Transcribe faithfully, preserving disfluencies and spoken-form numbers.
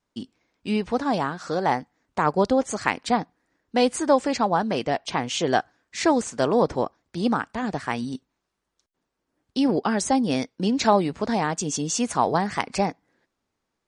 与葡萄牙、荷兰打过多次海战，每次都非常完美地阐释了瘦死的骆驼比马大的含义。一五二三年，明朝与葡萄牙进行西草湾海战，